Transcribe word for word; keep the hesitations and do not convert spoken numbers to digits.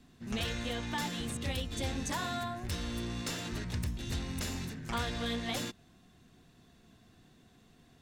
Make your body straight and tall. On one leg.